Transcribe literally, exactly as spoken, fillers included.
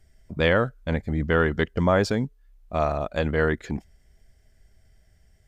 there, and it can be very victimizing uh, and very confusing.